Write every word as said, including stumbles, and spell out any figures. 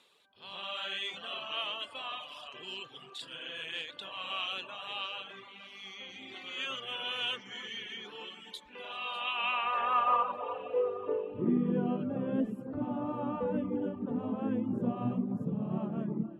Einer wacht und trägt allein ihre Mühe und Plan. Er lässt keinen einsam sein.